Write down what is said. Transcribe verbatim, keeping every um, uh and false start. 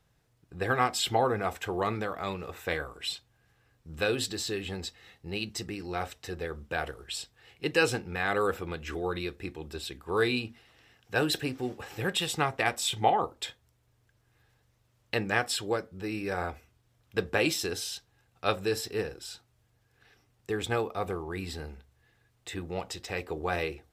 They're not smart enough to run their own affairs. Those decisions need to be left to their betters. It doesn't matter if a majority of people disagree. Those people, they're just not that smart. And that's what the uh, the basis of this is. There's no other reason to want to take away